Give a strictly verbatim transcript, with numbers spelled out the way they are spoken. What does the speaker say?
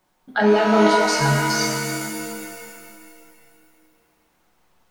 al llarg de les façanes.